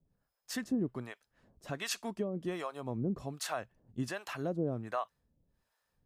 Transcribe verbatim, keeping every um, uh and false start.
칠칠육구 님, 자기 식구 껴안기에 여념 없는 검찰, 이젠 달라져야 합니다.